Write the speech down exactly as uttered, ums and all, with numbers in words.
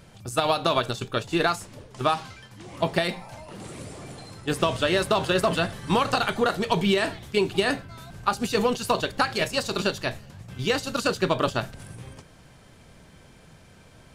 załadować na szybkości. Raz, dwa, okej. Okay. Jest dobrze, jest dobrze, jest dobrze. Mortar akurat mnie obije, pięknie. Aż mi się włączy soczek. Tak jest, jeszcze troszeczkę. Jeszcze troszeczkę poproszę.